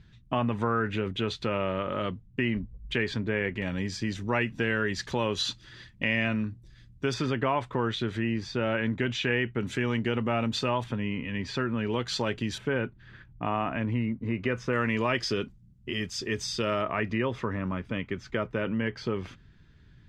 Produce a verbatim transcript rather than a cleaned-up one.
on the verge of just uh, uh, being Jason Day again. He's he's right there. He's close. And this is a golf course, if he's uh, in good shape and feeling good about himself, and he and he certainly looks like he's fit, uh, and he, he gets there and he likes it, it's it's uh, ideal for him, I think. It's got that mix of